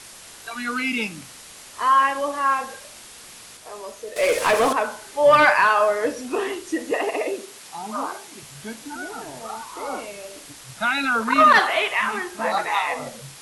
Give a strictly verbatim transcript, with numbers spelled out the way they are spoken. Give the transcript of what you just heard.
Tell me a reading. I will have, I almost said eight. I will have four hours by today. All right. Good job. Yeah, Tyler, reading. I will have eight hours by today.